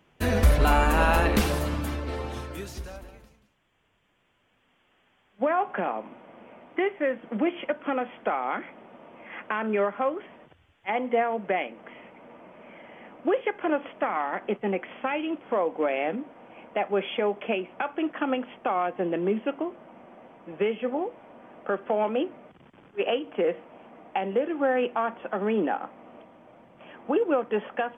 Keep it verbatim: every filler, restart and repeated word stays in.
Welcome. This is Wish Upon a Star. I'm your host, Andell Banks. Wish Upon a Star is an exciting program that will showcase up-and-coming stars in the musical, visual, performing, creative, and literary arts arena. We will discuss